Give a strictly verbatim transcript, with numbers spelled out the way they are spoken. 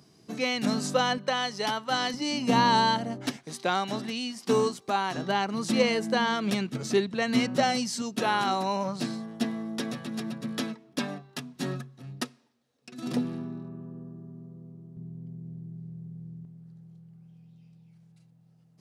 que nos falta ya va a llegar. Estamos listos para darnos fiesta mientras el planeta y su caos.